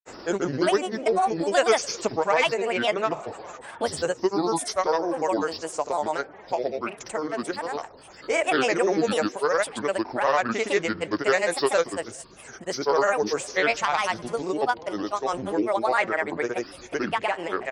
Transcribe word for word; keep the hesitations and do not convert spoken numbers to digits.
Surprisingly enough, when the first Star Wars installment called Return of the Jedi, it made only a fraction of the crowd kicking the Genesis success. The Star Wars franchise blew up and gone worldwide and everybody got in there.